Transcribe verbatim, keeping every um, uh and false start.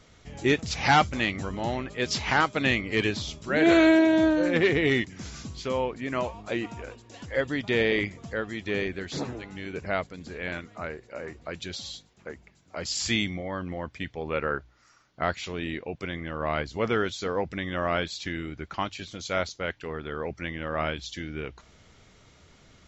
It's happening, Ramon. It's happening. It is spreading. Hey. So, you know, I, every day, every day there's something new that happens, and I, I, I just, like, I see more and more people that are actually opening their eyes, whether it's they're opening their eyes to the consciousness aspect or they're opening their eyes to the